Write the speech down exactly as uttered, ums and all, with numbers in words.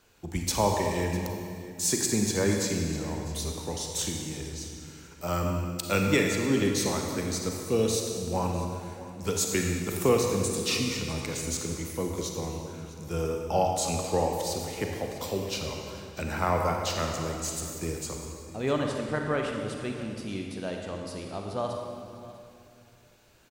will be targeted sixteen to eighteen year olds across two years. Um, and yeah, it's a really exciting thing. It's the first one that's been, the first institution, I guess, that's going to be focused on the arts and crafts of hip-hop culture and how that translates to theatre. I'll be honest, in preparation for speaking to you today, John C, I was asked